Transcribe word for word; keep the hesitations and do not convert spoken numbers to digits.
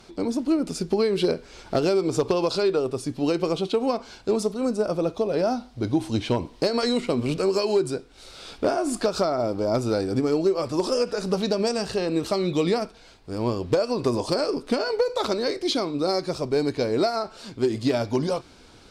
הם מספרים את הסיפורים שהרבא מספר בחיידר, את הסיפורי פרשת שבוע, הם מספרים את זה, אבל הכל היה בגוף ראשון. הם היו שם, פשוט הם ראו את זה. ואז ככה, ואז הילדים היו אומרים, אתה זוכר איך דוד המלך נלחם עם גוליית? והוא אומר, ברל, אתה זוכר? כן, בטח, אני הייתי שם. זה היה ככה בעמק האלה, והגיע גוליית.